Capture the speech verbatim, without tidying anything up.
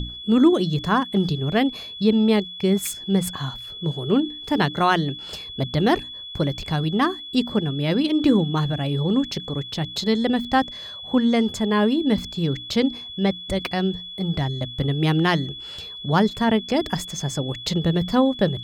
ሙሉ እይታ እንዲኖረን የሚያግዝ መጽሐፍ መሆኑን ተናግረዋል። መደመር ፖለቲካዊና ኢኮኖሚያዊ እንዲሁም ማህበራዊ የሆኑ ችግሮቻችንን ለመፍታት ሁለንተናዊ መፍትሄዎችን መጠቀም እንዳለብንም ያምናል። ዋልታ ረገጥ አስተሳሰቦችን በመተው